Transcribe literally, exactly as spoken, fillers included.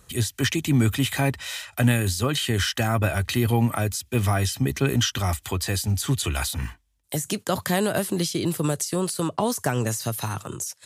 ist, besteht die Möglichkeit, eine solche Sterbeerklärung als Beweismittel in Strafprozessen zuzulassen. Es gibt auch keine öffentliche Information zum Ausgang des Verfahrens.